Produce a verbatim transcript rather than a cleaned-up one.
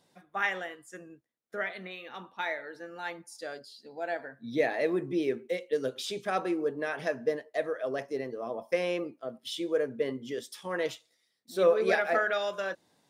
violence and threatening umpires and line judge, whatever. Yeah, it would be. It, look, she probably would not have been ever elected into the Hall of Fame. Uh, she would have been just tarnished. So yeah, we would yeah, have I, heard all the